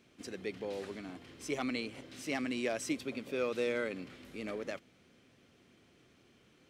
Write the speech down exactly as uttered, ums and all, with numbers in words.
To the big bowl, we're gonna see how many see how many uh, seats we can fill there, and you know with that.